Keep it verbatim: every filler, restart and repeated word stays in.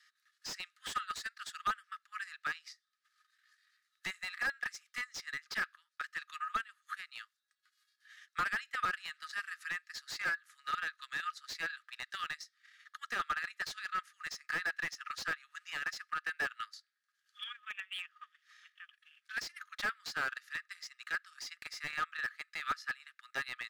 se impuso en los centros urbanos más pobres del país. Desde el Gran Resistencia en el Chaco hasta el conurbano jujeño. Margarita Barrientos es referente social, fundadora del comedor social Los Pinetones. ¿Cómo te va, Margarita? Soy Hernán Funes, en Cadena tres, en Rosario. Buen día, gracias por atendernos. Muy buenos días, joven. Recién escuchamos a referentes de sindicatos decir que si hay hambre la gente va a salir espontáneamente.